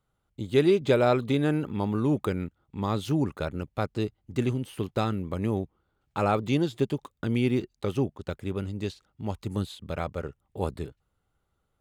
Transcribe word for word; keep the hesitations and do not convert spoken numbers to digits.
ییٚلہِ جلال الدینن مملوکن معزوٗل کرنہٕ پتہٕ دِلہِ ہُنٛد سُلطان بنٛیوٚو، علاؤالدینس دِیُتکھ امیر تزوک تقریبن ہٕنٛدِس محتمس برابر عۄہدٕ۔